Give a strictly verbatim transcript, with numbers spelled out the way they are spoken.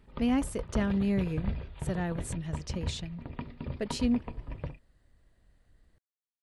"May I sit down near you?" said I with some hesitation. But she